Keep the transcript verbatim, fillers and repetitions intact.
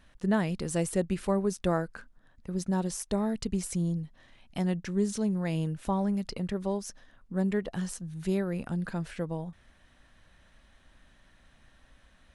The night, as I said before, was dark. There was not a star to be seen, and a drizzling rain falling at intervals rendered us very uncomfortable.